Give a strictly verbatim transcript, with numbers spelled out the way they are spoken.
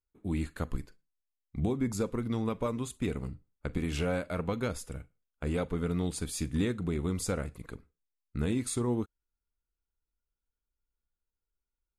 у их копыт. Бобик запрыгнул на пандус первым, опережая Арбагастра, а я повернулся в седле к боевым соратникам. На их суровых